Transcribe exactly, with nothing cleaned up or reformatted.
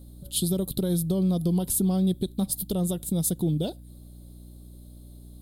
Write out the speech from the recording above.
trzy zero, która jest zdolna do maksymalnie piętnaście transakcji na sekundę.